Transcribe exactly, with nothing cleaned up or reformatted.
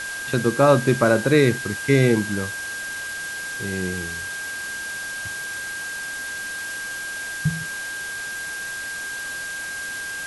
haya tocado T para tres, por ejemplo. Eh,